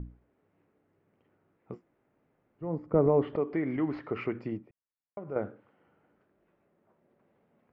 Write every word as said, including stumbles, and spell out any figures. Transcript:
Джон сказал, что ты Люська шутить, правда?